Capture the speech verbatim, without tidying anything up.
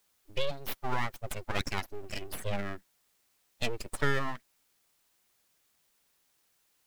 being forward into broadcasting games here in Qatar.